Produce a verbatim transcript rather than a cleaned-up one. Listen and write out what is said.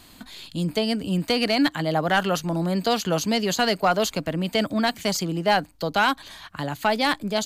integren al elaborar los monumentos los medios adecuados que permiten una accesibilidad total a la falla y a